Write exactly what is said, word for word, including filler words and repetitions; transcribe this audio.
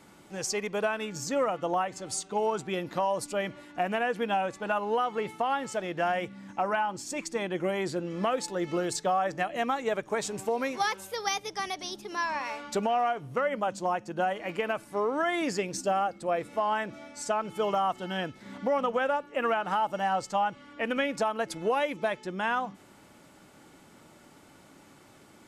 in the city, but only zero of the likes of Scoresby and Coldstream. And then, as we know, it's been a lovely, fine, sunny day, around sixteen degrees and mostly blue skies. Now, Emma, you have a question for me? What's the weather going to be tomorrow? Tomorrow, very much like today. Again, a freezing start to a fine, sun-filled afternoon. More on the weather in around half an hour's time. In the meantime, let's wave back to Mal.